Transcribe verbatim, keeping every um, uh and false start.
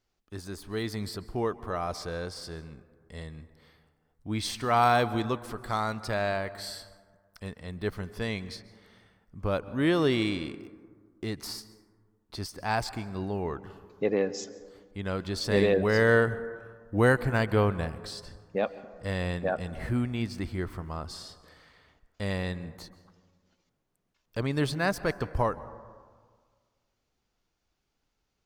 is this raising support process, and and we strive, we look for contacts and, and different things, but really it's just asking the Lord. It is. You know, just saying, where where can I go next? Yep. And yep. and who needs to hear from us? And I mean, there's an aspect of part